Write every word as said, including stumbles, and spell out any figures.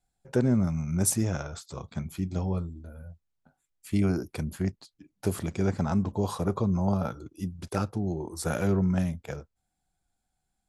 التانية انا ناسيها يا اسطى. كان في اللي هو ال... في كان في طفل كده كان عنده قوة خارقة ان هو الايد بتاعته زي ايرون مان كده.